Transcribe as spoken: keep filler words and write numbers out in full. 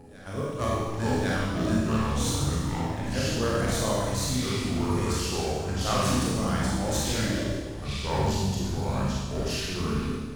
I looked up, then down, and then round, and everywhere I saw a sea of people, and thousands of eyes all staring at me. Thousands of eyes all staring at me.